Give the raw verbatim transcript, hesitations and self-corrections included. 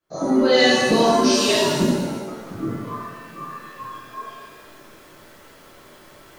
خوبه باهوشیه